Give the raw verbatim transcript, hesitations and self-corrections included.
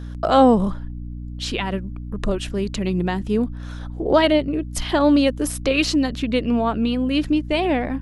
Oh, she added reproachfully, turning to Matthew. Why didn't you tell me at the station that you didn't want me and leave me there?